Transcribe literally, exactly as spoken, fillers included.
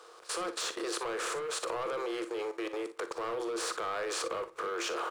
Such is my first autumn evening beneath the cloudless skies of Persia.